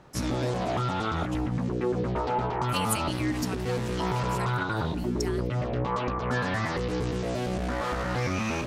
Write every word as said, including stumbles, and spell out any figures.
Fancy here to talk about the incredible work being done.